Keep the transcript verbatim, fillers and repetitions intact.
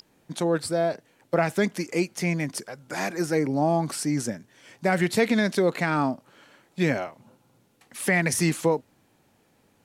towards that. But I think the eighteen and two, that is a long season. Now, if you're taking into account, you know, fantasy football,